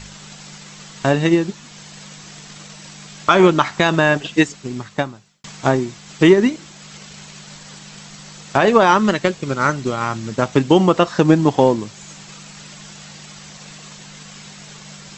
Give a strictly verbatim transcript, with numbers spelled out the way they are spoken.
هل هي دي؟ ايوه المحكمة مش اسم المحكمة. ايوه هي دي؟ ايوه يا عم انا اكلت من عنده يا عم، ده في البوم طخ منه خالص.